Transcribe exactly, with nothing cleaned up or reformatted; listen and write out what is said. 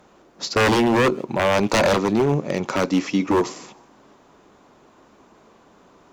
Stirling Road, Maranta Avenue and Cardifi Grove.